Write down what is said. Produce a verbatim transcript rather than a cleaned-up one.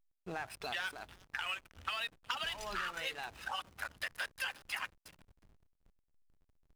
Left, left, yeah. left. How many, how many, how many, All the way left.